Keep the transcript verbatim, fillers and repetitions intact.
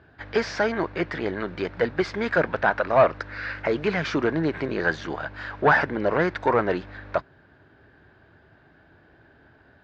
الساينو اتريال نود ديت ده البيس ميكر بتاعت الهارت، هيجي لها شريانين اتنين يغذوها، واحد من الرايت كوروناري